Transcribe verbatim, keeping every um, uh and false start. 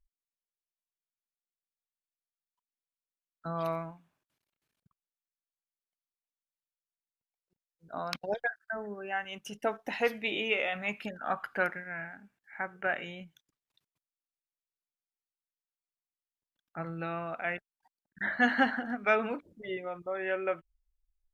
اه. اه نغير جو يعني. انتي طب تحبي ايه اماكن اكتر؟ حابة ايه؟ الله، اي. بموت فيه والله، يلا بينا.